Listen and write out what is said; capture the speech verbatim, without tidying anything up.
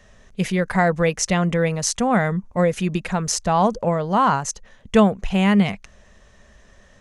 If your car breaks down during a storm, or if you become stalled or lost, don't panic.